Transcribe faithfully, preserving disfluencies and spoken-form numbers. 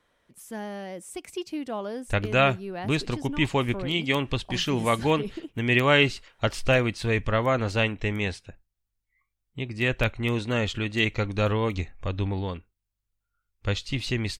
Тогда, быстро купив обе книги, он поспешил в вагон, намереваясь отстаивать свои права на занятое место. «Нигде так не узнаешь людей, как в дороге», — подумал он. Почти все места